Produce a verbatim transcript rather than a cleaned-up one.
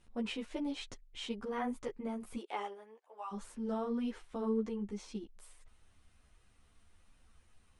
When she finished, she glanced at Nancy Ellen while slowly folding the sheets.